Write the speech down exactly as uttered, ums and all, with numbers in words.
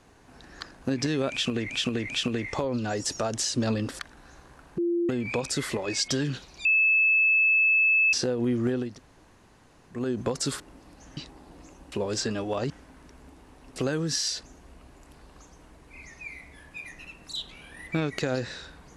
They do actually, actually, actually pollinate bad-smelling blue butterflies, do. So we really blue butterflies in a way. Flowers. Okay.